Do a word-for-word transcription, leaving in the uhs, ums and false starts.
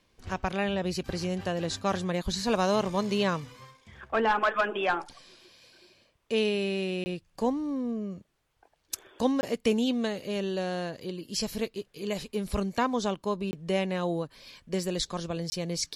A parlar amb la vicepresidenta de les Corts, María José Salvador. Bon dia. Hola, molt bon dia. Eh, com, com tenim el, el, el, el enfrontamos al covid dinou des de les Corts Valencianes?